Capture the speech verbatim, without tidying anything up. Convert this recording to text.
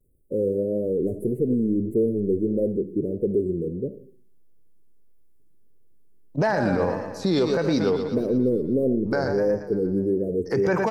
eh, l'attrice di Jane in Breaking Bad durante Breaking Bad. Bello, sì, ho capito. Ma no, non Beh, per E per